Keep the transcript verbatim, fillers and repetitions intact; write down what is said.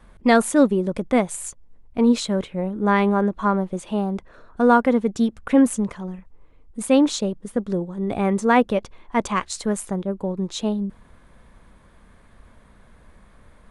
Now Sylvie, look at this." And he showed her, lying on the palm of his hand, a locket of a deep crimson color, the same shape as the blue one, and, like it, attached to a slender golden chain.